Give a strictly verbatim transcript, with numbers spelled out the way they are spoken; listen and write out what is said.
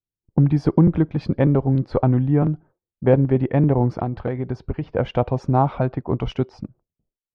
Um diese unglücklichen Änderungen zu annullieren, werden wir die Änderungsanträge des Berichterstatters nachhaltig unterstützen.